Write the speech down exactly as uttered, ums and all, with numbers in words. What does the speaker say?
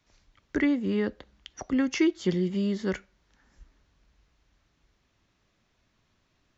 привет включи телевизор